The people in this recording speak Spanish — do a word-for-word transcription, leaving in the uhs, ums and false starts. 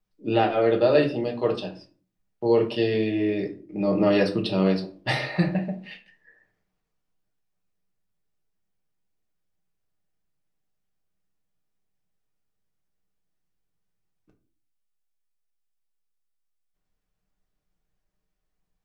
La verdad ahí sí me corchas, porque no, no había escuchado eso.